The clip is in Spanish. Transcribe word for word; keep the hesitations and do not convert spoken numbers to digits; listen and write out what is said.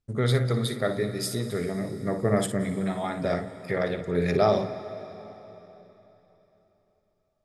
Un concepto musical bien distinto. Yo no, no conozco ninguna banda que vaya por ese lado.